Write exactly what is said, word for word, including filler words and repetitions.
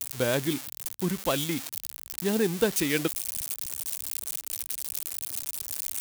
ബാഗിൽ ഒരു പല്ലി. ഞാൻ എന്താ ചെയ്യേണ്ടത്?